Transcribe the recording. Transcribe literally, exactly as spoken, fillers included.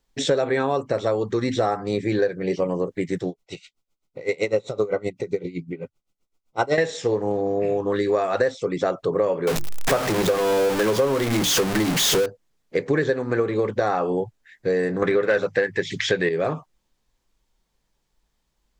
Se è la prima volta, avevo dodici anni, i filler me li sono sorbiti tutti E- ed è stato veramente terribile. Adesso no- non li guardo, adesso li salto proprio. Infatti mi sono- me lo sono rivisto Blips, eppure se non me lo ricordavo, eh, non ricordavo esattamente che succedeva,